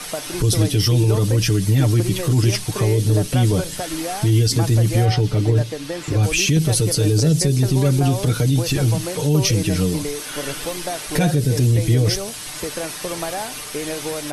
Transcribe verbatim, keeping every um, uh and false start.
После тяжелого рабочего дня выпить кружечку холодного пива. И если ты не пьешь алкоголь вообще, то социализация для тебя будет проходить очень тяжело. Как это ты не пьешь?